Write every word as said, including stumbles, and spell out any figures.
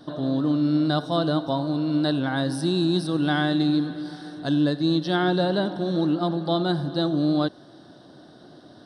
يقولن خلقهن العزيز العليم الذي جعل لكم الأرض مهدا